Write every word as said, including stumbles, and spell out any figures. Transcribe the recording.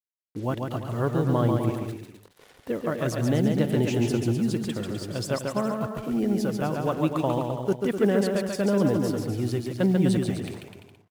What a verbal minefield. There are as many definitions of music terms as there are opinions about what we call the different aspects and elements of music and music making.